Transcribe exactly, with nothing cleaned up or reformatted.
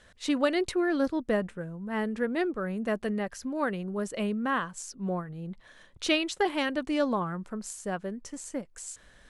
She went into her little bedroom, and remembering that the next morning was a Mass morning, changed the hand of the alarm from seven to six.